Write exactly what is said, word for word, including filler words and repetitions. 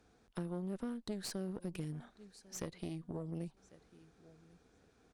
"I will never do so again," said he warmly.